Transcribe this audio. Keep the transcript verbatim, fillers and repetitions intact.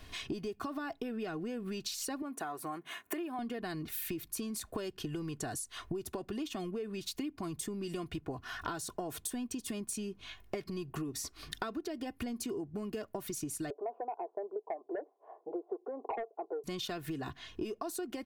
E dey cover area wey reach seven thousand three hundred fifteen square kilometers with population wey reach three point two million people as of twenty twenty ethnic groups. Abuja get plenty ogbonge offices like National Assembly Complex, the Supreme Court and Presidential Villa. E also get